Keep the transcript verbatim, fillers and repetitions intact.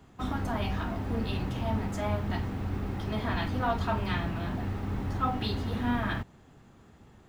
เข้าใจค่ะว่าคุณเองแค่มาแจ้งแต่ในฐานะที่เราทำงานมาเข้าปีที่ห้า